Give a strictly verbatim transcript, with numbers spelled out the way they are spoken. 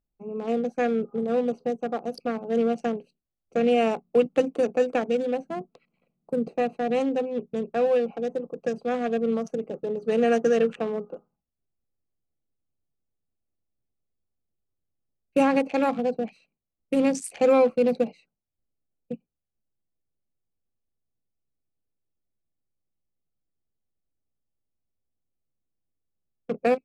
يعني معايا مثلا من أول ما سمعت بقى أسمع أغاني مثلا في تانية والتالتة تالتة إعدادي مثلا. كنت فا- فعليا ده من, من أول الحاجات اللي كنت أسمعها الراب المصري، كانت بالنسبة لي أنا كده روشة مدة. في حاجات حلوة وحاجات وحشة، في ناس حلوة وفي ناس وحشة.